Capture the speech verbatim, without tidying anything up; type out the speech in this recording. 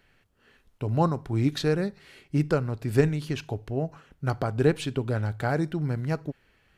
Το μόνο που ήξερε ήταν ότι δεν είχε σκοπό να παντρέψει τον κανακάρι του με μια κου...